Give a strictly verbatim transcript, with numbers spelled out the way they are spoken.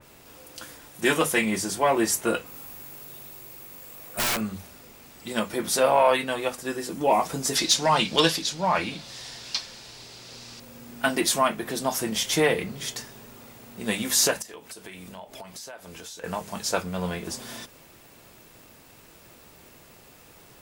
The other thing is as well is that um, you know, people say, oh, you know, you have to do this. What happens if it's right? Well, if it's right, and it's right because nothing's changed, you know, you've set it up to be zero point seven, just say zero point seven millimetres.